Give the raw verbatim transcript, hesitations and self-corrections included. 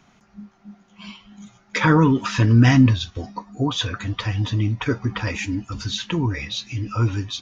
Carol Fernandes' book also contains an interpretation of the stories in Ovid's